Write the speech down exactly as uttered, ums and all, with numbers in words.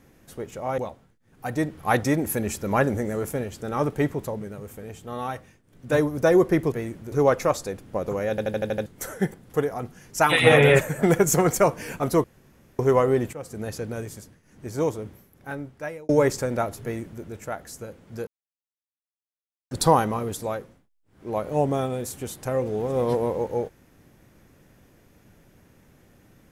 which I, well, I didn't, I didn't finish them. I didn't think they were finished. Then other people told me they were finished, and I, they, they were people who I trusted, by the way. I put it on SoundCloud, yeah, yeah, yeah. and then someone told, I'm talking to people who I really trusted, and they said, no, this is, this is awesome. And they always turned out to be the, the tracks that, that, at the time, I was like, like, oh man, it's just terrible, or, or, or,